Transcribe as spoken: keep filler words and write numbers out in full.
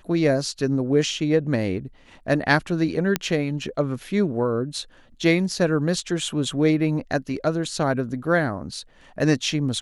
acquiesced in the wish she had made, and after the interchange of a few words, Jane said her mistress was waiting at the other side of the grounds, and that she must